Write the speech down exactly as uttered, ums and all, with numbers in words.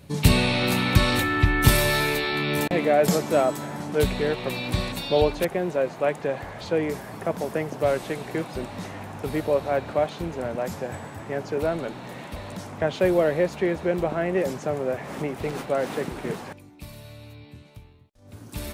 Hey guys, what's up? Luke here from Mobile Chickens. I'd like to show you a couple of things about our chicken coops, and some people have had questions and I'd like to answer them and kind of show you what our history has been behind it and some of the neat things about our chicken coops.